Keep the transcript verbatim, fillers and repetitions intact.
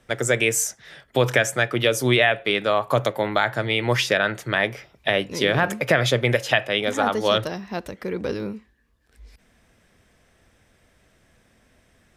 az egész podcastnek ugye az új el péd, a Katakombák, ami most jelent meg egy, igen. hát kevesebb, mint egy hete igazából. Hát egy hete, hete körülbelül.